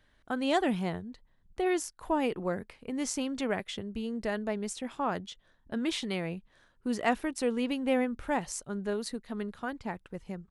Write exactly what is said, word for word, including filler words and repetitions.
On the other hand, there is quiet work in the same direction being done by Mister Hodge, a missionary, whose efforts are leaving their impress on those who come in contact with him.